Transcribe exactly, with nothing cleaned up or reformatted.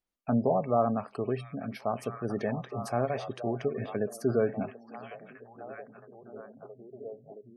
An Bord waren nach Gerüchten ein schwarzer Präsident und zahlreiche tote und verletzte Söldner.